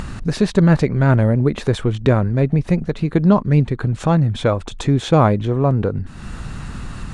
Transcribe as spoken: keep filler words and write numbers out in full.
The systematic manner in which this was done made me think that he could not mean to confine himself to two sides of London.